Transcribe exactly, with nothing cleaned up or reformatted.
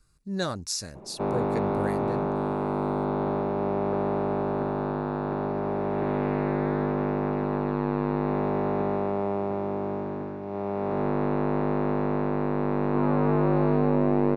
Nonsense, broke in Brandon.